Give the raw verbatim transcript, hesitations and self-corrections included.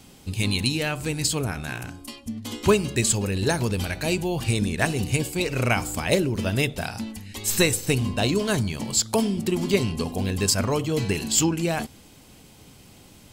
Ingeniería venezolana. Puente sobre el lago de Maracaibo, General en Jefe Rafael Urdaneta. sesenta y un años contribuyendo con el desarrollo del Zulia